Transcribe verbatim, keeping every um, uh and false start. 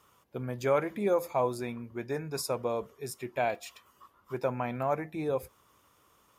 The majority of housing within the suburb is detached, with a minority of